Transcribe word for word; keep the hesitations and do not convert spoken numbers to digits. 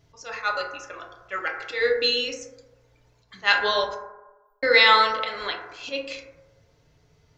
also have like these kind of like director bees that will go around and like pick